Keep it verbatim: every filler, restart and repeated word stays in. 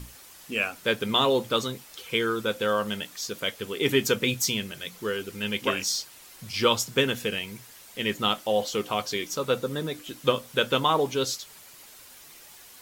Yeah. That the model doesn't care that there are mimics, effectively. If it's a Batesian mimic, where the mimic right. is just benefiting, and it's not also toxic, so that the mimic, the, that the model just